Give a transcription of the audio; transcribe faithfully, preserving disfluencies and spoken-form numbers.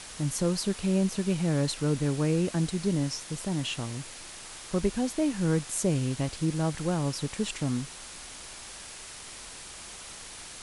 And so Sir Kay and Sir Gaheris rode their way unto Dinas the seneschal, for because they heard say that he loved well Sir Tristram.